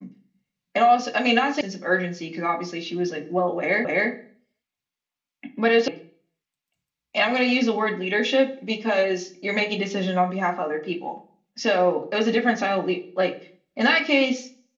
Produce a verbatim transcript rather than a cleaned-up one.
And also, I mean, not a sense of urgency, because obviously she was like well aware, aware. But it's like, and I'm going to use the word leadership because you're making decisions on behalf of other people. So it was a different style of le- like in that case,